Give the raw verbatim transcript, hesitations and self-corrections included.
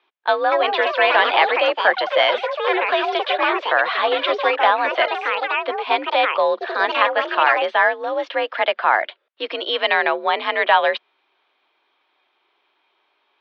A low interest rate on everyday purchases, and a place to transfer high interest rate balances. The PenFed Gold contactless card is our lowest rate credit card. You can even earn a one hundred dollars